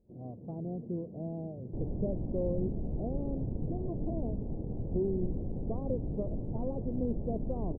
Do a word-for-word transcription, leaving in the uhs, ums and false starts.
uh, financial uh, success stories, and single parents who started, for, I like to move stuff off.